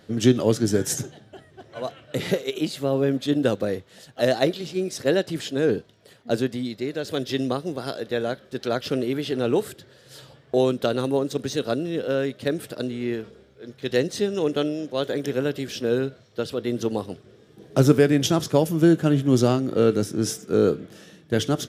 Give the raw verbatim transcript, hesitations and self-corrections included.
Im Gin ausgesetzt. Aber ich war beim Gin dabei. Äh, eigentlich ging es relativ schnell. Also die Idee, dass man Gin machen, war, der lag, das lag schon ewig in der Luft. Und dann haben wir uns so ein bisschen rangekämpft äh, an die Kredenzien und dann war es eigentlich relativ schnell, dass wir den so machen. Also wer den Schnaps kaufen will, kann ich nur sagen, äh, das ist, äh, der Schnaps